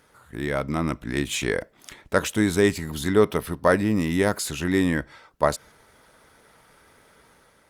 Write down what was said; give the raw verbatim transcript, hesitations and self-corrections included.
и одна на плече. Так что из-за этих взлетов и падений я, к сожалению, пос...